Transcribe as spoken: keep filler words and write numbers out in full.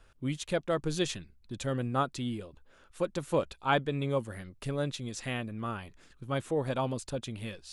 We each kept our position, determined not to yield. Foot to foot, I bending over him, clenching his hand in mine, with my forehead almost touching his.